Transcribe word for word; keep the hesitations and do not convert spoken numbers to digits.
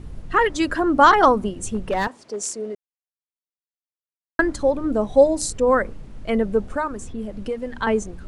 How did you come by all these? He gasped as soon as John told him the whole story, and of the promise he had given Eisenkopf.